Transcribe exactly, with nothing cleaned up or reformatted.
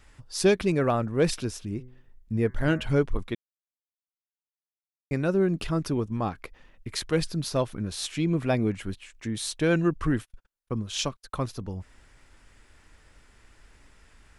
circling around restlessly in the apparent hope of getting another encounter with Mike, expressed himself in a stream of language which drew stern reproof from the shocked constable.